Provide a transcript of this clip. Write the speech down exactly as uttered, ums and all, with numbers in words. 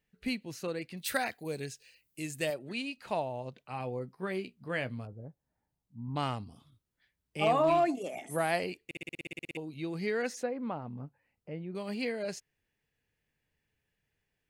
people so they can track with us is that we called our great grandmother Mama. And oh, we, yes. Right? You'll hear us say Mama, and you're going to hear us